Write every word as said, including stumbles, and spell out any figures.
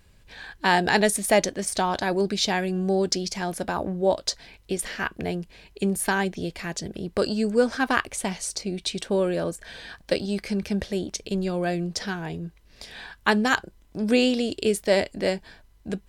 Um, and as I said at the start, I will be sharing more details about what is happening inside the Academy, but you will have access to tutorials that you can complete in your own time. And that really is the the the